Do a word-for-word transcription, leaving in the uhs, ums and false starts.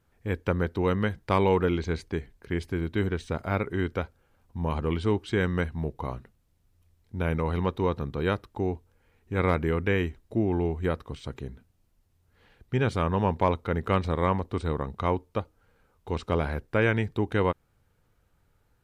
että me tuemme taloudellisesti Kristityt yhdessä ry:tä mahdollisuuksiemme mukaan. Näin ohjelmatuotanto jatkuu ja Radio Day kuuluu jatkossakin. Minä saan oman palkkani Kansan Raamattuseuran kautta, koska lähettäjäni tukevat